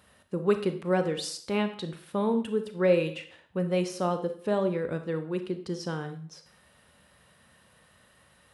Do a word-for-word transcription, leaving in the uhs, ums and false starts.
The wicked brothers stamped and foamed with rage when they saw the failure of their wicked designs.